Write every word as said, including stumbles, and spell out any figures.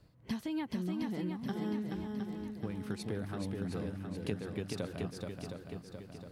Nothing at the nothing, nothing, nothing, nothing, nothing. Waiting for Spirit Halloween to get their good stuff, good stuff, good stuff, good stuff.